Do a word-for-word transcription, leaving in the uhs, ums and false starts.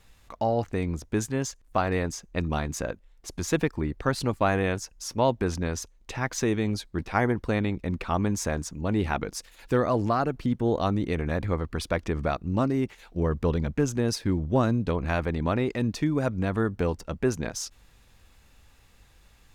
all things business, finance, and mindset, specifically personal finance, small business, tax savings, retirement planning, and common sense money habits. There are a lot of people on the internet who have a perspective about money or building a business who, one, don't have any money, and two, have never built a business.